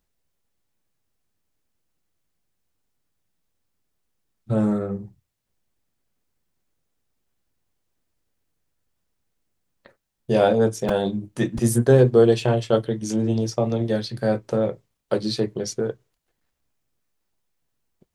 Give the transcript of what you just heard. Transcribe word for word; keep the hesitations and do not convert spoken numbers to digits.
Ha. Ya evet, yani di- dizide böyle şen şakrak izlediğin insanların gerçek hayatta acı çekmesi